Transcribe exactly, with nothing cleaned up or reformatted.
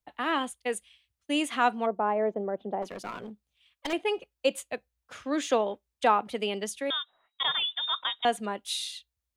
asked is please have more buyers and merchandisers on. And I think it's a crucial job to the industry as much